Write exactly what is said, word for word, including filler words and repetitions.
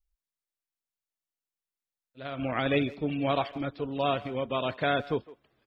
السلام عليكم ورحمة الله وبركاته.